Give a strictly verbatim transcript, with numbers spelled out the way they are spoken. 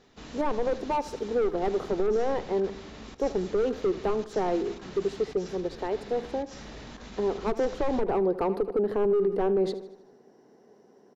Ja, want het was, ik bedoel, we hebben gewonnen en toch een beetje dankzij de beslissing van de scheidsrechter. Uh, had ook zomaar de andere kant op kunnen gaan, wil ik daarmee